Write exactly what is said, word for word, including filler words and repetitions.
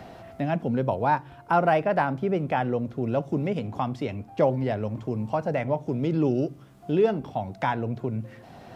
ดังนั้นผมเลยบอกว่าอะไรก็ตามที่เป็นการลงทุนแล้วคุณไม่เห็นความเสี่ยงจงอย่าลงทุนเพราะแสดงว่าคุณไม่รู้เรื่องของการลงทุน